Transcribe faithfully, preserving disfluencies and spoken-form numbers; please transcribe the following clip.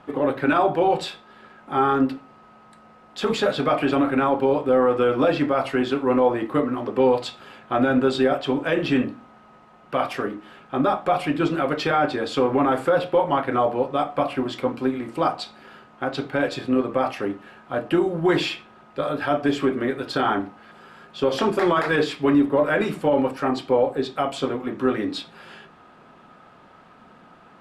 We've got a canal boat and two sets of batteries on a canal boat. There are the leisure batteries that run all the equipment on the boat, and then there's the actual engine battery, and that battery doesn't have a charger. So when I first bought my canal boat, that battery was completely flat. I had to purchase another battery. I do wish that I'd had this with me at the time. So something like this, when you've got any form of transport, is absolutely brilliant.